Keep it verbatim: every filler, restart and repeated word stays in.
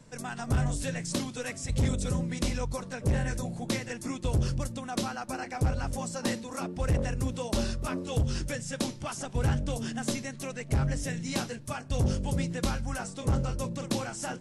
Mano a mano el extrutor, executor, un vinilo corta el cráneo de un juguete el bruto. Porta una pala para cavar la fosa de tu rap por eternuto. Pacto, Belzebub pasa por alto. Nací dentro de cables el día del parto. Vomité válvulas tomando al doctor por asalto.